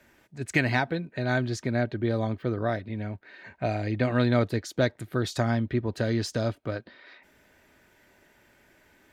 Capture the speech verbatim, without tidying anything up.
it's going to happen, and I'm just going to have to be along for the ride. You know, uh, you don't really know what to expect the first time people tell you stuff, but